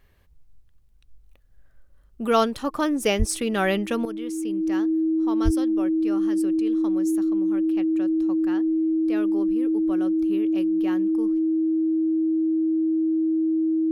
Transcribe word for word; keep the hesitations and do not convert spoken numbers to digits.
গ্ৰন্থখন যেন শ্ৰী নৰেন্দ্ৰ মোদীৰ চিন্তা, সমাজত বৰ্তি অহা জটিল সমস্যাসমূহৰ ক্ষেত্ৰত থকা তেওঁৰ গভীৰ উপলব্ধিৰ এক জ্ঞানকোষ।